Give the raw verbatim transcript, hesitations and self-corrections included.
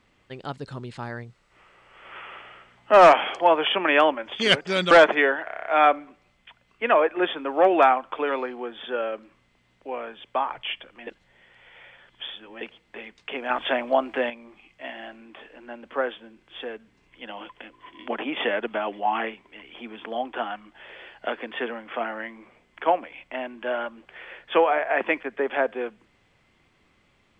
of the Comey firing? Uh, well, there's so many elements to yeah, it. No, no. Breath here. Um, you know, it, listen, the rollout clearly was uh, was botched. I mean, it, they, they came out saying one thing, and and then the president said, you know, what he said about why he was a long time uh, considering firing Comey. And um, so I, I think that they've had to